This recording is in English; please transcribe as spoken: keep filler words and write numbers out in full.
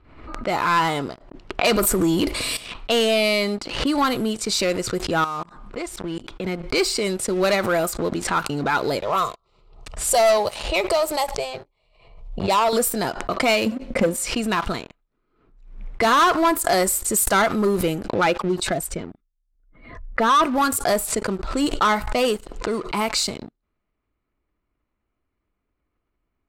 that I'm able to lead, and he wanted me to share this with y'all this week in addition to whatever else we'll be talking about later on. So here goes nothing. Y'all listen up, okay? Because he's not playing. God wants us to start moving like we trust him. God wants us to complete our faith through action.